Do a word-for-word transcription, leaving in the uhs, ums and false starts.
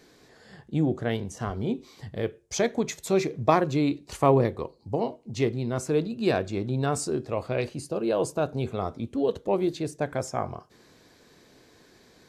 i Ukraińcami, przekuć w coś bardziej trwałego, bo dzieli nas religia, dzieli nas trochę historia ostatnich lat i tu odpowiedź jest taka sama.